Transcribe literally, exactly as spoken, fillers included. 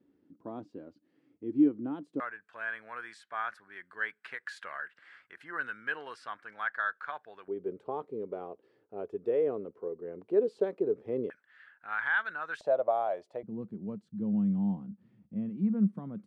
process. If you have not started planning, one of these spots will be a great kickstart. If you're in the middle of something like our couple that we've been talking about uh, today on the program, get a second opinion. Uh, have another set of eyes. Take a look at what's going on. And even from a